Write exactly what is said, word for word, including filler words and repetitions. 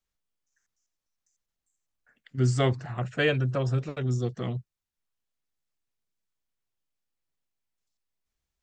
بالظبط، حرفيا ده انت وصلت لك بالظبط اه.